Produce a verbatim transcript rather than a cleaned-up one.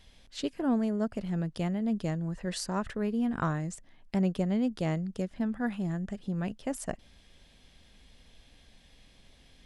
She could only look at him again and again with her soft, radiant eyes, and again and again give him her hand that he might kiss it.